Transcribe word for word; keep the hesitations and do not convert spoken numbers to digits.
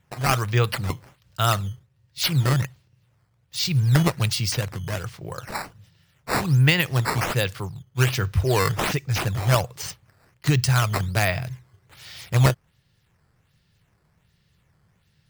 God revealed to me, um, she meant it. She meant it when she said for better for. She meant it when she said for rich or poor, sickness and health, good times and bad. And when